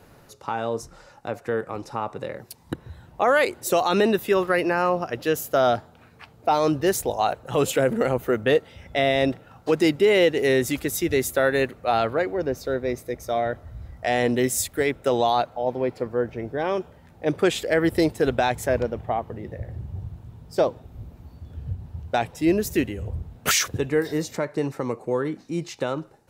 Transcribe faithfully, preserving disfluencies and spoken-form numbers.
Piles of dirt on top of there. All right, so I'm in the field right now. I just uh, found this lot. I was driving around for a bit, and what they did is, you can see they started uh, right where the survey sticks are, and they scraped the lot all the way to virgin ground and pushed everything to the backside of the property there. So, back to you in the studio. The dirt is trucked in from a quarry. Each dump